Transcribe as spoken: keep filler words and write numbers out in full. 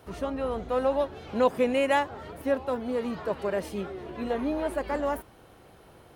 Son de odontólogo nos genera ciertos mieditos por allí. Y los niños acá lo hacen.